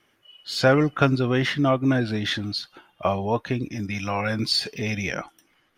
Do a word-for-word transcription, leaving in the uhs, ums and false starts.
Several conservation organizations are working in the Lawrence area.